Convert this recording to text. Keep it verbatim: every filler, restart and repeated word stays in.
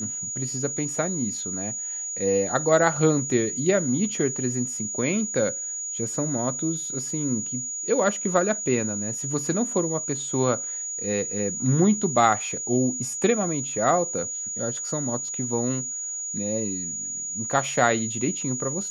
Precisa pensar nisso, né? É, agora a Hunter e a Meteor trezentos e cinquenta já são motos, assim, que eu acho que vale a pena, né? Se você não for uma pessoa é, é, muito baixa ou extremamente alta, eu acho que são motos que vão, né, encaixar aí direitinho para você.